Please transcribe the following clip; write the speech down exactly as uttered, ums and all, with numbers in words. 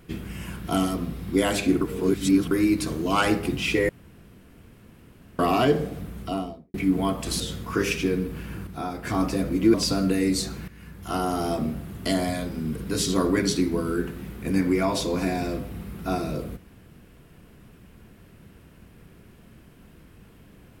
Um, we ask you to feel free to like and share, subscribe. Uh, if you want to Christian uh, content, we do on Sundays, um, and this is our Wednesday word. And then we also have uh,